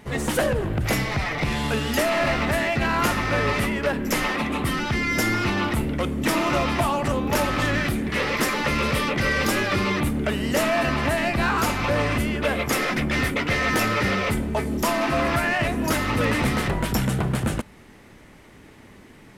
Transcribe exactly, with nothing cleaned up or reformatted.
Listen, let it hang out, baby. Do the Baltimore jig. Let it hang out, baby. A boomerang with me.